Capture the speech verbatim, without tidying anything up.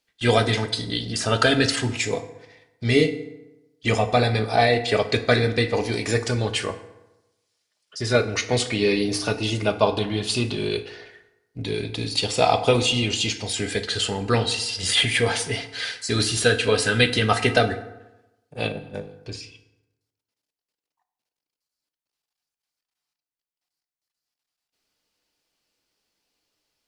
Il y aura des gens qui, ça va quand même être full, tu vois. Mais il y aura pas la même hype, il y aura peut-être pas les mêmes pay-per-view exactement, tu vois. C'est ça, donc je pense qu'il y a une stratégie de la part de l'U F C de, de, de se dire ça. Après aussi, aussi, je pense que le fait que ce soit en blanc, si, si, si, tu vois, c'est, c'est aussi ça, tu vois, c'est un mec qui est marketable. Euh, euh, parce que-